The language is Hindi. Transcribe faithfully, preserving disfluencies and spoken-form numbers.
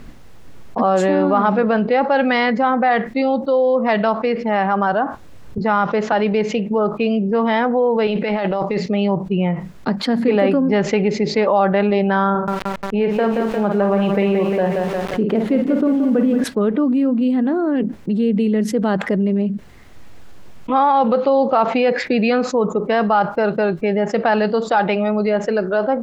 और अच्छा। वहां पे बनते हैं, पर मैं जहाँ बैठती हूँ तो हेड ऑफिस है हमारा, जहाँ पे सारी बेसिक वर्किंग जो है वो वहीं पे हेड ऑफिस में ही होती हैं। अच्छा, कि फिर तो लाइक तुम जैसे किसी से ऑर्डर लेना, ये सब मतलब वहीं पे ही होता है। ठीक है, फिर तो तुम बड़ी एक्सपर्ट होगी होगी है ना, ये डीलर से बात करने में। हाँ, अब तो काफी एक्सपीरियंस हो चुका है बात कर करके। जैसे पहले तो स्टार्टिंग में मुझे ऐसे लग रहा था